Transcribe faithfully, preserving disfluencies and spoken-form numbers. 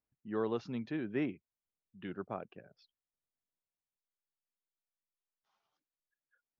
You're listening to the Duder Podcast.